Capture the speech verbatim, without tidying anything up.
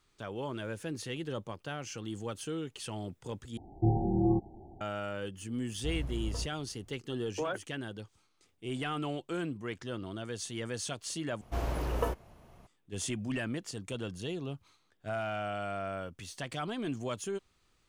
Ottawa, on avait fait une série de reportages sur les voitures qui sont propriétaires euh, du Musée des sciences et technologies ouais. du Canada. Et il y en a une, Bricklin. On avait, il avait sorti la de ses boulamites, c'est le cas de le dire, là. Euh, puis c'était quand même une voiture